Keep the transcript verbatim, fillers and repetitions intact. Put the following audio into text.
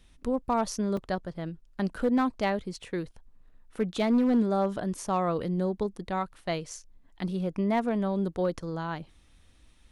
Poor parson looked up at him, and could not doubt his truth, for genuine love and sorrow ennobled the dark face, and he had never known the boy to lie.